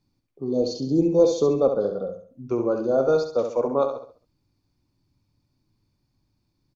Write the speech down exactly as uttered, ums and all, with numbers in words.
Les llindes són de pedra, dovellades de forma